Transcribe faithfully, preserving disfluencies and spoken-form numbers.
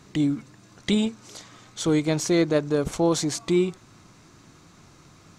T, T. So you can say that the force is T.